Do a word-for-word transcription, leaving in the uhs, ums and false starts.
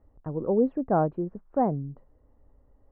I will always regard you as a friend.